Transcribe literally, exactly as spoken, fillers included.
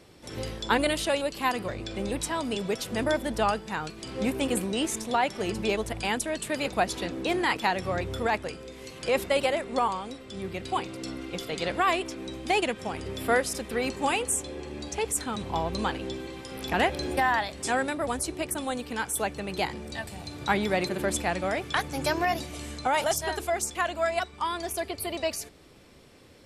I'm going to show you a category. Then you tell me which member of the dog pound you think is least likely to be able to answer a trivia question in that category correctly. If they get it wrong, you get a point. If they get it right, they get a point. First to three points takes home all the money. Got it? Got it. Now remember, once you pick someone, you cannot select them again. Okay. Are you ready for the first category? I think I'm ready. All right, let's so. put the first category up on the Circuit City big screen.